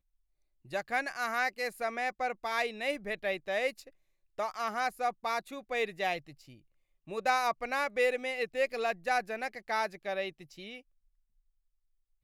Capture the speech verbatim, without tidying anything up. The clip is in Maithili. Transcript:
जखन अहाँकेँ समय पर पाइ नहि भेटैत अछि तँ अहाँसब पाछू पड़ि जाइत छी मुदा अपना बेरमे एतेक लज्जाजनक काज करैत छी।